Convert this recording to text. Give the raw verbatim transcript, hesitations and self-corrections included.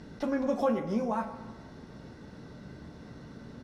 ทำไมมึงเป็นคนอย่างนี้วะ